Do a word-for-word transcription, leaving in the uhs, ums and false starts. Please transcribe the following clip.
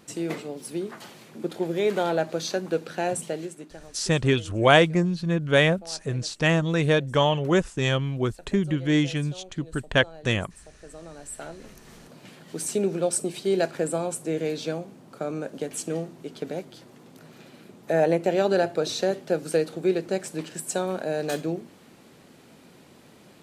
sent his wagons in advance, and Stanley had gone with them with two divisions to protect them. Aussi, nous voulons signifier la présence des régions comme Gatineau et Québec. Euh, à l'intérieur de la pochette, vous allez trouver le texte de Christian euh, Nadeau.